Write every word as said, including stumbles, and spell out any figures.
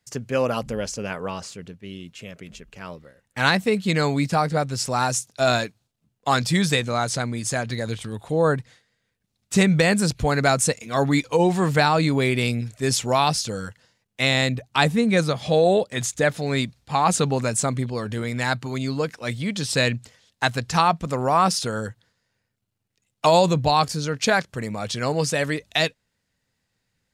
to build out the rest of that roster to be championship caliber. And I think, you know, we talked about this last uh, on Tuesday, the last time we sat together to record. Tim Benz's point about saying, are we overvaluating this roster? And I think as a whole, it's definitely possible that some people are doing that. But when you look, like you just said, at the top of the roster, all the boxes are checked pretty much. And almost every at